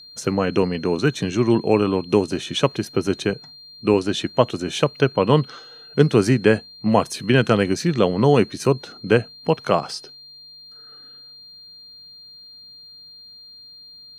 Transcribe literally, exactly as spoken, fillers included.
șase mai două mii douăzeci, în jurul orelor douăzeci și șaptesprezece, douăzeci și patruzeci și șapte, pardon, într-o zi de marți. Bine te-am regăsit la un nou episod de podcast.